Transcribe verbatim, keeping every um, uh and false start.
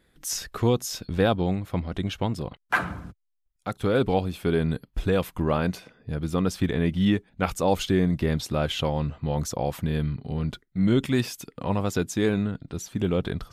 Kurz Werbung vom heutigen Sponsor. Aktuell brauche ich für den Playoff-Grind ja besonders viel Energie. Nachts aufstehen, Games live schauen, morgens aufnehmen und möglichst auch noch was erzählen, das viele Leute interessiert.